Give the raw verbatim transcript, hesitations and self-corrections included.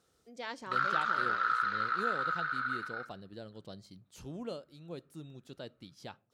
人家想要人家给我什么？因为我在看 D B 的时候，我反而比较能够专心，除了因为字幕就在底下，